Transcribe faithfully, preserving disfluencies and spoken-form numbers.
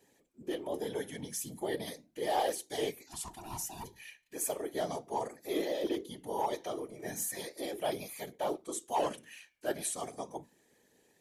del modelo Ioniq cinco N T A-Spec. Eso que va a ser desarrollado por eh, el equipo estadounidense eh, Bryan Herta Autosport, Dani Sordo.